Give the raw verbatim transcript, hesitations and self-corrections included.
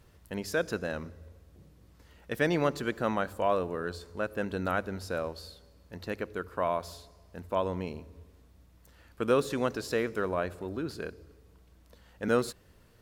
And he said to them, "If any want to become my followers, let them deny themselves and take up their cross and follow me. For those who want to save their life will lose it, and those